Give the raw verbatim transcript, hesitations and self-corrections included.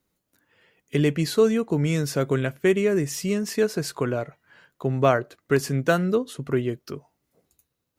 El episodio comienza con la feria de ciencias escolar, con Bart presentando su proyecto.